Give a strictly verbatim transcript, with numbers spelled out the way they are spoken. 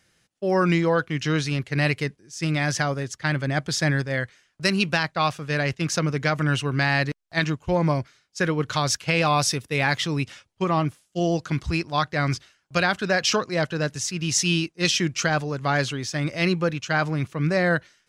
or New York, New Jersey, and Connecticut, seeing as how it's kind of an epicenter there. Then he backed off of it. I think some of the governors were mad. Andrew Cuomo said it would cause chaos if they actually put on full, complete lockdowns. But after that, shortly after that, the C D C issued travel advisories saying anybody traveling from there